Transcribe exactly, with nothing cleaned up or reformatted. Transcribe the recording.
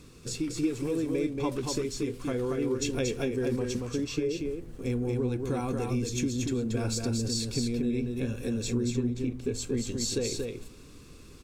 He, he has really made public safety a priority, which I, I very much appreciate, and we're really proud that he's choosing to invest in this community, uh, in this region, to keep this region safe.